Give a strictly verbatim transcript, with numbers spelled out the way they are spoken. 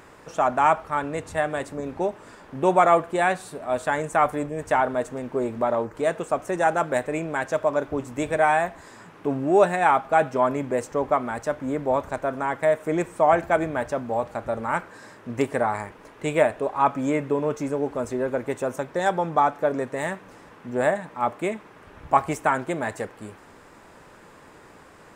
शादाब खान ने छः मैच में इनको दो बार आउट किया है, शाहीन आफरीदी ने चार मैच में इनको एक बार आउट किया है। तो सबसे ज़्यादा बेहतरीन मैचअप अगर कुछ दिख रहा है तो वो है आपका जॉनी बेस्टो का मैचअप, ये बहुत ख़तरनाक है। फिलिप सॉल्ट का भी मैचअप बहुत ख़तरनाक दिख रहा है, ठीक है। तो आप ये दोनों चीज़ों को कंसीडर करके चल सकते हैं। अब हम बात कर लेते हैं जो है आपके पाकिस्तान के मैचअप की।